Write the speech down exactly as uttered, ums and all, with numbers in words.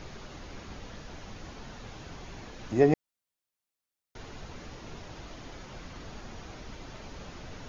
Я не